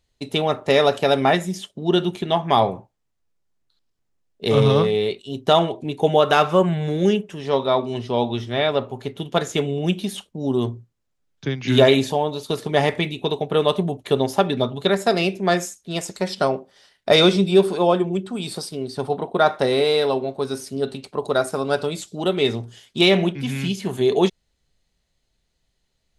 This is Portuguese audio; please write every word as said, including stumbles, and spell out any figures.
e tem uma tela que ela é mais escura do que o normal. Aham. É, então, me incomodava muito jogar alguns jogos nela, porque tudo parecia muito escuro. E Entendi. aí, isso é uma das coisas que eu me arrependi quando eu comprei o notebook, porque eu não sabia. O notebook era excelente, mas tinha essa questão. Aí, hoje em dia, eu, eu olho muito isso, assim, se eu for procurar tela, alguma coisa assim, eu tenho que procurar se ela não é tão escura mesmo. E aí é muito Uhum. difícil ver. Hoje